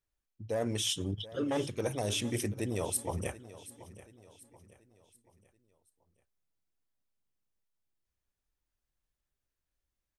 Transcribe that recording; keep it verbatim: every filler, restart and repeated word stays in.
ده مش مش ده المنطق اللي احنا عايشين بيه في الدنيا اصلا يعني.